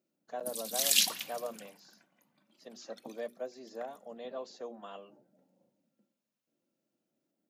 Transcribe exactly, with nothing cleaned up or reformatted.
Cada vegada es queixava més, sense poder precisar on era el seu mal.